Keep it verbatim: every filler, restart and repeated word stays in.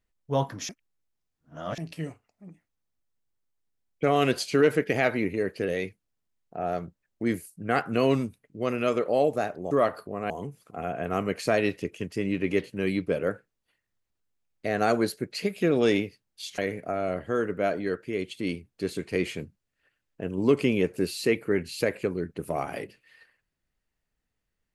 Welcome, Sean. Uh, Thank you. Sean, it's terrific to have you here today. Um, we've not known one another all that long, when I, uh, and I'm excited to continue to get to know you better. And I was particularly, I uh, heard about your PhD dissertation and looking at this sacred secular divide.